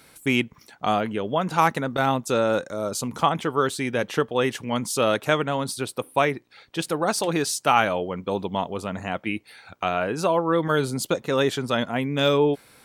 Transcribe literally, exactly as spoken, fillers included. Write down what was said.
feed. Uh, you know, one talking about uh, uh, some controversy that Triple H wants uh, Kevin Owens just to fight, just to wrestle his style when Bill DeMott was unhappy. Uh, this is all rumors and speculations. I, I know